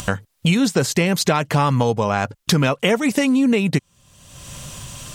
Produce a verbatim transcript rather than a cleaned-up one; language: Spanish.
Use the Stamps dot com mobile app to mail everything you need to